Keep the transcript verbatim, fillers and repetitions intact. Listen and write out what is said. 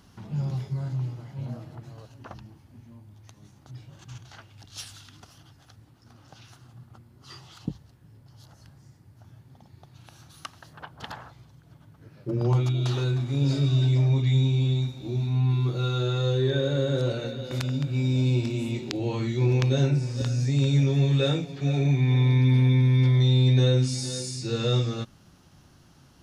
هو الذي يريكم آياته وينزل لكم من السماء